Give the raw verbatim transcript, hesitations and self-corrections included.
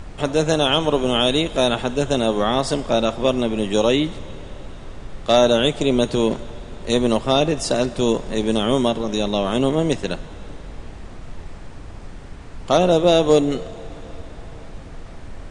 حدثنا عمرو بن علي قال حدثنا أبو عاصم قال أخبرنا ابن جريج قال عكرمة ابن خالد سألت ابن عمر رضي الله عنهما مثله. قال باب